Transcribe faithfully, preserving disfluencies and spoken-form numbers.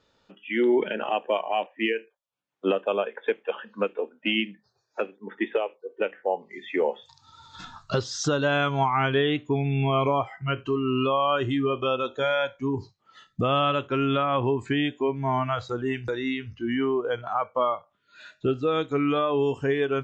you and आपका आफियत, Allah Ta'ala accept the khidmat of deen. Hazrat Mufti Sahab, the platform is yours. Assalamu alaikum wa rahmatullahi wa barakatuh. Barakallahu feekum wa salim kareem to you and Appa. Jazakallahu khairan